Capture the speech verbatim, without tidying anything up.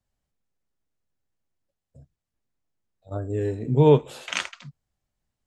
아, 예. 뭐